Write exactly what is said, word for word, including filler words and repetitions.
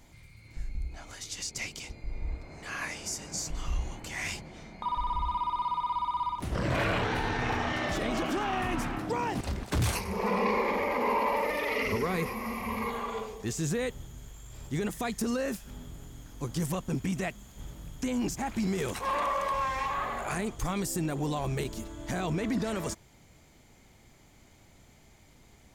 Now let's just take it nice and slow, okay? Change of plans! Run! All right. This is it. You're gonna fight to live? Or give up and be that thing's Happy Meal? I ain't promising that we'll all make it. Hell, maybe none of us